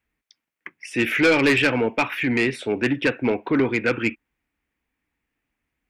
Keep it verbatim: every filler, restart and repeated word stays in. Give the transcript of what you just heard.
Ses fleurs légèrement parfumées sont délicatement colorées d'abricot.